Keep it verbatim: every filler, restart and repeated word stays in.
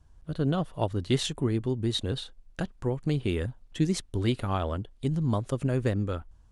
But enough of the disagreeable business that brought me here to this bleak island in the month of November.